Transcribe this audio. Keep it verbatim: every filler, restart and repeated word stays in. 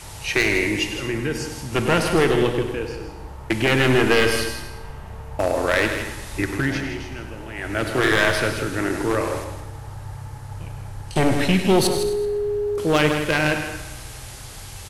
changed. I mean, this, the best way to look at this is to get into this, all right, the appreciation of the land. That's where your assets are going to grow. Can people like that